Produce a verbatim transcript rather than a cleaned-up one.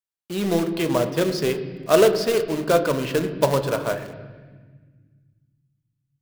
ई mode के माध्यम से अलग से उनका कमीशन पहुंच रहा है।